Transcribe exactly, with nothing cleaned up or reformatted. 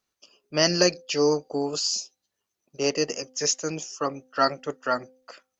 Men like Joe Goose dated existence from trunk to trunk.